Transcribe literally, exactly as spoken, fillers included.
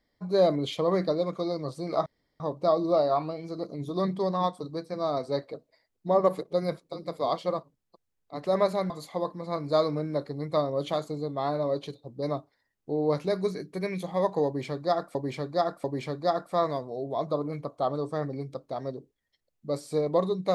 حد من الشباب يكلمك يقول لك نازلين القهوة وبتاع، أقول له لا يا عم، انزل انزلوا انتوا وأنا أقعد في البيت هنا أذاكر. مرة في التانية في التالتة في العشرة هتلاقي مثلا أصحابك مثلا زعلوا منك إن أنت ما بقتش عايز تنزل معانا، ما بقتش تحبنا. وهتلاقي الجزء التاني من صحابك هو بيشجعك فبيشجعك فبيشجعك فعلا، ومقدر اللي أنت بتعمله وفاهم اللي أنت بتعمله. بس برضو أنت